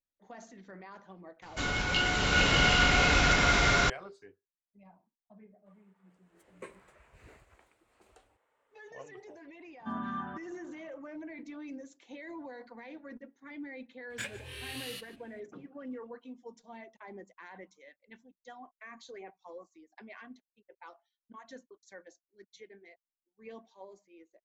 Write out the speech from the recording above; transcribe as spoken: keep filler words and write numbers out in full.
requested for math homework out. Reality. Yeah, I'll be, I'll be Listen to the video. This is it. Women are doing this care work, right? Where the primary carers are the primary breadwinners. Even when you're working full time, it's additive. And if we don't actually have policies, I mean, I'm talking about not just lip service, legitimate, real policies